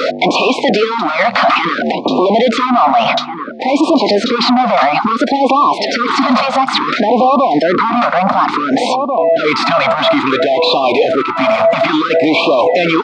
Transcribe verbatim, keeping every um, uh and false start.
and taste the deal we're cooking up. Limited time only. Prices and participation may vary. While supplies last. Tax and fees extra. Not available on third-party ordering platforms. Hey, it's Tommy Persky from the dark side of Wikipedia. If you like this show and you